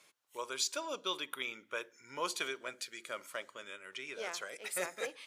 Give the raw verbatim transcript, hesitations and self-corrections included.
Well, there's still a Build It Green, but most of it went to become Franklin Energy. That's yeah, right. Exactly.